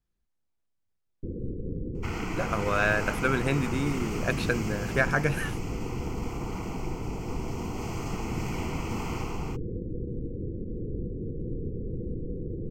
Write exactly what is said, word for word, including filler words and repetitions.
لا، هو الافلام الهندي دي اكشن فيها حاجه؟